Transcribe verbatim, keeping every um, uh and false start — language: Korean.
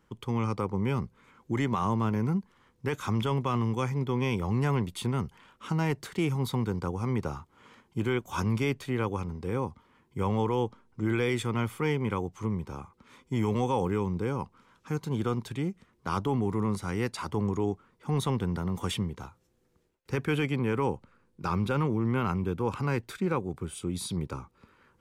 소통을 하다 보면 우리 마음 안에는 내 감정 반응과 행동에 영향을 미치는 하나의 틀이 형성된다고 합니다. 이를 관계의 틀이라고 하는데요. 영어로 relational frame이라고 부릅니다. 이 용어가 어려운데요. 하여튼 이런 틀이 나도 모르는 사이에 자동으로 형성된다는 것입니다. 대표적인 예로 남자는 울면 안 돼도 하나의 틀이라고 볼 수 있습니다.